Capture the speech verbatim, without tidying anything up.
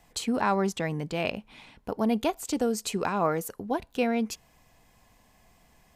two hours during the day. But when it gets to those two hours, what guarantee